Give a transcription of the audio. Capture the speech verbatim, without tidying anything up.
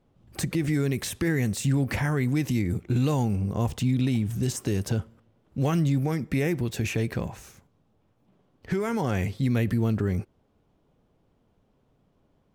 to give you an experience you will carry with you long after you leave this theatre, one you won't be able to shake off. Who am I, you may be wondering?